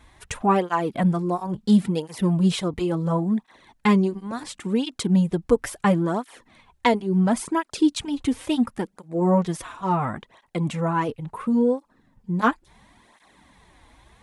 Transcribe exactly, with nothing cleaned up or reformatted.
twilight and the long evenings when we shall be alone, and you must read to me the books I love, and you must not teach me to think that the world is hard and dry and cruel, not